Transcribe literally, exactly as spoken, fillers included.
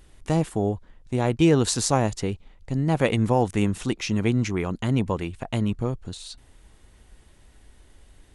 Therefore, the ideal of society can never involve the infliction of injury on anybody for any purpose.